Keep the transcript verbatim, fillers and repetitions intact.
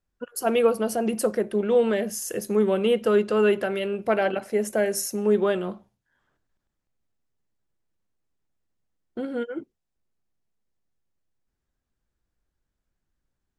Los amigos nos han dicho que Tulum es, es muy bonito y todo, y también para la fiesta es muy bueno. Ujú.